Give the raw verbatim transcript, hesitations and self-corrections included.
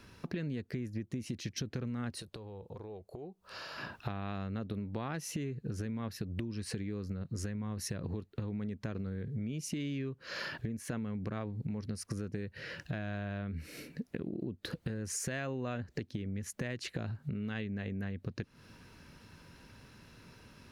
Чаплін, який з дві тисячі чотирнадцятого року на Донбасі займався дуже серйозно, займався гуманітарною місією. Він саме брав, можна сказати, села, такі містечка, най-най-най потрібні.